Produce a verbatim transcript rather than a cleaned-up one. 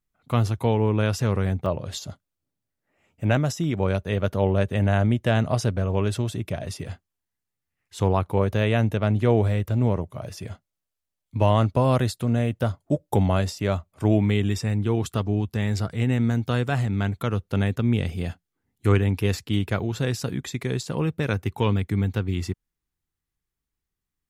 kansakouluilla ja seurojen taloissa. Ja nämä siivoojat eivät olleet enää mitään asevelvollisuusikäisiä, solakoita ja jäntevän jouheita nuorukaisia, vaan paaristuneita, ukkomaisia, ruumiilliseen joustavuuteensa enemmän tai vähemmän kadottaneita miehiä, joiden keski-ikä useissa yksiköissä oli peräti kolmekymmentäviisi.